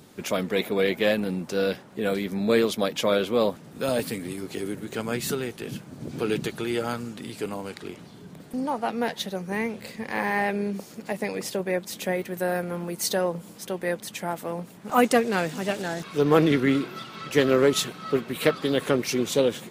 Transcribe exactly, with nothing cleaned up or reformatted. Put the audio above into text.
would try and break away again, and uh, you know, even Wales might try as well. I think the U K would become isolated, politically and economically. Not that much, I don't think. Um, I think we'd still be able to trade with them, and we'd still still be able to travel. I don't know, I don't know. The money we generate would be kept in the country instead of